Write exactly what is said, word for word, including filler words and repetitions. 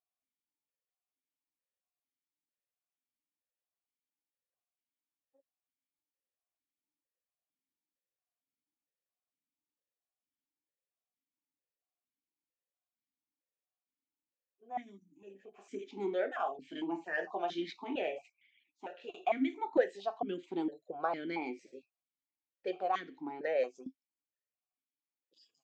Não, ele foi paciente no normal, o frango assado como a gente conhece. Só que é a mesma coisa, você já comeu frango com maionese? Temperado com maionese?